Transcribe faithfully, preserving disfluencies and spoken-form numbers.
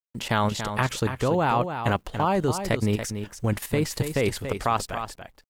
challenge to actually go out and apply those techniques when face-to-face with a prospect.